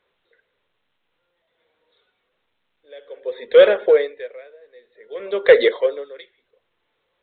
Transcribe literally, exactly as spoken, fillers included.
La compositora fue enterrada en el segundo callejón honorífico.